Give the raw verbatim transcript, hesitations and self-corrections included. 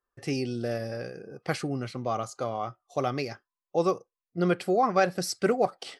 till personer som bara ska hålla med. Och då, nummer två, vad är det för språk